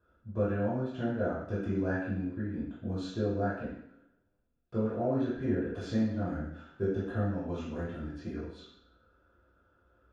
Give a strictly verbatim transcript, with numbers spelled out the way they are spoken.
But it always turned out that the lacking ingredient was still lacking, though it always appeared at the same time that the Colonel was right on its heels.